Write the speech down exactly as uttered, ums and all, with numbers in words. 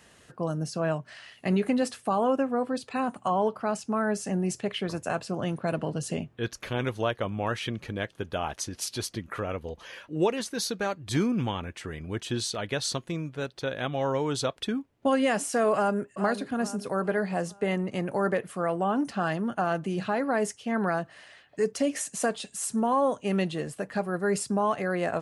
in the soil. And you can just follow the rover's path all across Mars in these pictures. It's absolutely incredible to see. It's kind of like a Martian connect the dots. It's just incredible. What is this about dune monitoring, which is, I guess, something that uh, M R O is up to? Well, yes. So um, Mars Reconnaissance Orbiter has been in orbit for a long time. Uh, the HiRISE camera, it takes such small images that cover a very small area of